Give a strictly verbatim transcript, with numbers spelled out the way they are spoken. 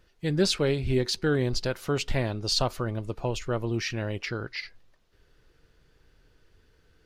In this way he experienced at first hand the suffering of the post-revolutionary church.